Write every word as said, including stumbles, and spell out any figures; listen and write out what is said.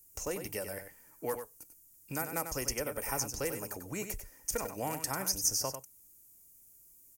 played together, or not not played together, but hasn't played in like a week. It's been a long time since the Celtics